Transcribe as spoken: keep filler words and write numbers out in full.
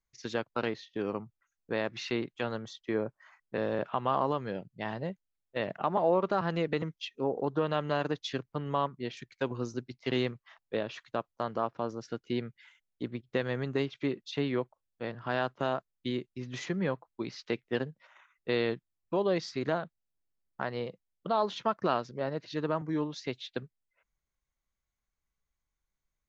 sıcak para istiyorum veya bir şey canım istiyor e, ama alamıyorum yani. E, ama orada hani benim ç- o, o dönemlerde çırpınmam ya şu kitabı hızlı bitireyim veya şu kitaptan daha fazla satayım gibi dememin de hiçbir şey yok. Yani hayata bir iz düşümü yok bu isteklerin. E, Dolayısıyla hani buna alışmak lazım. Yani neticede ben bu yolu seçtim.